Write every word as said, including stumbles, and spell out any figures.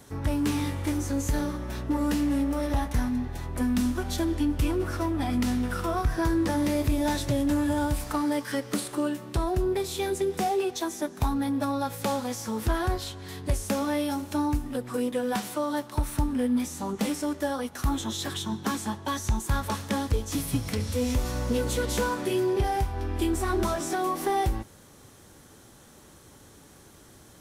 Tay nghe tiếng sâu sâu, muôn người môi là thầm, từng bước chân tìm kiếm không ngại ngần khó khăn. Dans les villages de New York, quand les crépuscules tombent, des chiens intelligents se promènent dans la forêt sauvage. Les oreilles entendent le bruit de la forêt profonde, le nez sent des odeurs étranges en cherchant pas à pas sans avoir peur des difficultés. Nhìn chú chó tìm nghe, tìm ra mọi dấu vết.